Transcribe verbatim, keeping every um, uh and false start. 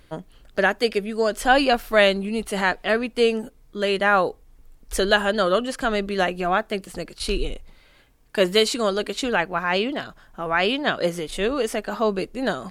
But I think if you're going to tell your friend, you need to have everything laid out to let her know. Don't just come and be like, yo, I think this nigga cheating. Because then she going to look at you like, well, how you know? Oh, why you know? Is it true? It's like a whole big, you know.